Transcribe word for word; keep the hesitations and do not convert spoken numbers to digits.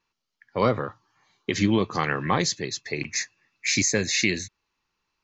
However, if you look on her MySpace page, she says she is